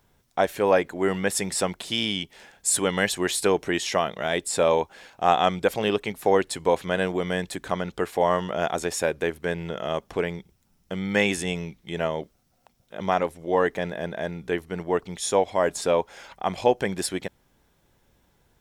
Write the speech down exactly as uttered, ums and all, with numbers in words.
I feel like we're missing some key swimmers. We're still pretty strong, right? So uh, I'm definitely looking forward to both men and women to come and perform. Uh, as I said, they've been uh, putting amazing, you know, amount of work, and, and, and they've been working so hard. So I'm hoping this weekend